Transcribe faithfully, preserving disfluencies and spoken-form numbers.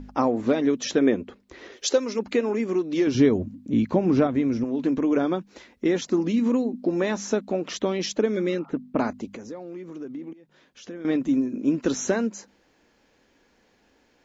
ao Velho Testamento. Estamos no pequeno livro de Ageu e, como já vimos no último programa, este livro começa com questões extremamente práticas. É um livro da Bíblia extremamente interessante